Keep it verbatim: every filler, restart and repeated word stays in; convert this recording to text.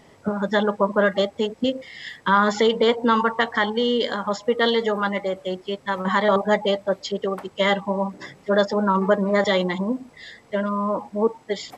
हजार लोकंकर डेथ होती से डेथ नंबर टा खाली हॉस्पिटल ले जो माने डेथ होती बाहर अलग डेथ अच्छी जो केयर होम जोड़ा सब नंबर निया जाए ना तेणु बहुत